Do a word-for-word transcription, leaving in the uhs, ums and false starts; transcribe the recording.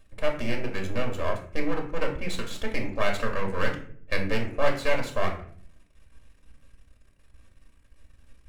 cut the end of his nose off, he would have put a piece of sticking plaster over it and been quite satisfied.